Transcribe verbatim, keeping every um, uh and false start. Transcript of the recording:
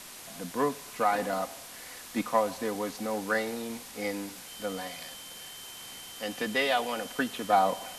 The brook dried up because there was no rain in the land. And today I want to preach about